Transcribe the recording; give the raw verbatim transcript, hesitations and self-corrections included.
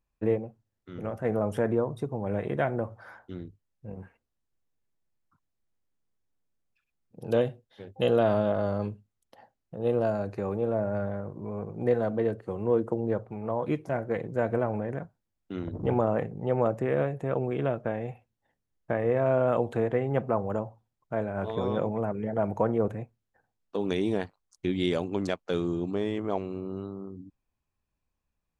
lên ấy. Ừ. Nó thành lòng xe điếu chứ không phải là ít ăn đâu. Ừ. Ừ. Đấy, okay. Nên là nên là kiểu như là nên là bây giờ kiểu nuôi công nghiệp nó ít ra cái ra cái lòng đấy lắm. Ừ. Nhưng mà nhưng mà thế thế ông nghĩ là cái cái uh, ông thế đấy nhập lòng ở đâu, hay là ờ, kiểu như ông làm nên làm có nhiều thế? Tôi nghĩ nè, kiểu gì ông cũng nhập từ mấy mấy ông